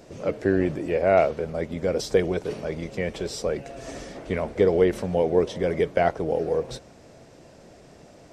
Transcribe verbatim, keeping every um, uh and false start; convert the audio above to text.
a period that you have, and like you got to stay with it. Like you can't just like, you know, get away from what works. You got to get back to what works.